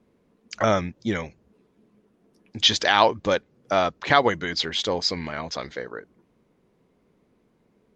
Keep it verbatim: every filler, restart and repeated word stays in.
um, you know, just out. But uh, cowboy boots are still some of my all-time favorite.